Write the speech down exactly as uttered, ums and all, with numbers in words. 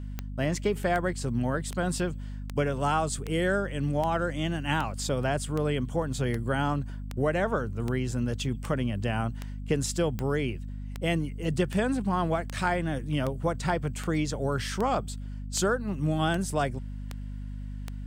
Landscape fabrics are more expensive, but it allows air and water in and out. So that's really important. So your ground, whatever the reason that you're putting it down, can still breathe. And it depends upon what kind of, you know, what type of trees or shrubs. Certain ones like